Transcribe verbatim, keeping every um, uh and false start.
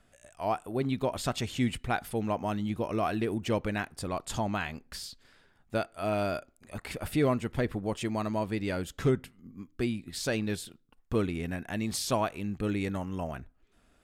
I, when you got such a huge platform like mine and you got like a little jobbing actor like Tom Hanks, that uh, a, a few hundred people watching one of my videos could be seen as bullying and, and inciting bullying online.